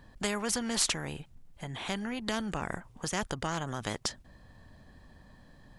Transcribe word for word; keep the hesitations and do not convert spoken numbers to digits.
There was a mystery, and Henry Dunbar was at the bottom of it.